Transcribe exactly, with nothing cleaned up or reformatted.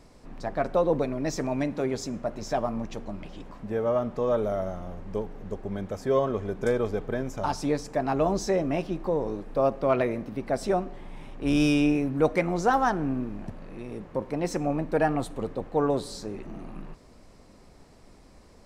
sacar todo. Bueno, en ese momento ellos simpatizaban mucho con México. Llevaban toda la do documentación, los letreros de prensa. Así es, Canal once, México, toda, toda la identificación. Y lo que nos daban, eh, porque en ese momento eran los protocolos... Eh,